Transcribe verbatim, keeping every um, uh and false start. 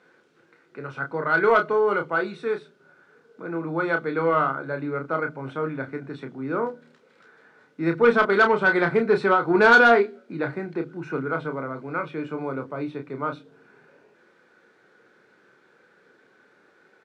que nos acorraló a todos los países. Bueno, Uruguay apeló a la libertad responsable y la gente se cuidó. Y después apelamos a que la gente se vacunara y, y la gente puso el brazo para vacunarse. Hoy somos de los países que más